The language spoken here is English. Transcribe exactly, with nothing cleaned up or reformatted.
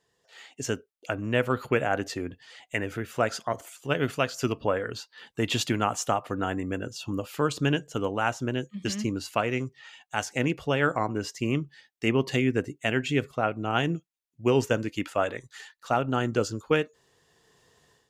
It's a, a never quit attitude, and it reflects it reflects to the players. They just do not stop for ninety minutes. From the first minute to the last minute, mm-hmm. this team is fighting. Ask any player on this team. They will tell you that the energy of Cloud nine wills them to keep fighting. Cloud nine doesn't quit.